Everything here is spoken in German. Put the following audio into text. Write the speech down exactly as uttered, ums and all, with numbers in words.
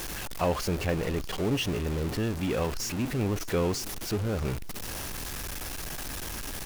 Auch sind keine elektronischen Elemente wie auf Sleeping with Ghost zu hören.